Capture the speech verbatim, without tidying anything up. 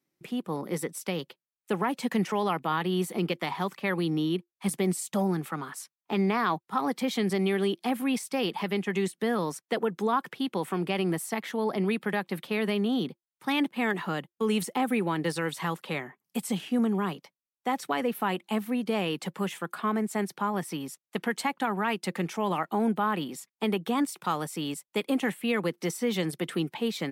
people is at stake. The right to control our bodies and get the health care we need has been stolen from us. And now, politicians in nearly every state have introduced bills that would block people from getting the sexual and reproductive care they need. Planned Parenthood believes everyone deserves health care. It's a human right. That's why they fight every day to push for common-sense policies that protect our right to control our own bodies and against policies that interfere with decisions between patients